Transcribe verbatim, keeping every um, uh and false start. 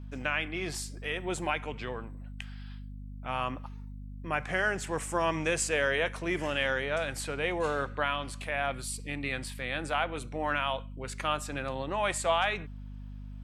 the nineties, it was Michael Jordan. Um, my parents were from this area, Cleveland area, and so they were Browns, Cavs, Indians fans. I was born out Wisconsin and Illinois, so I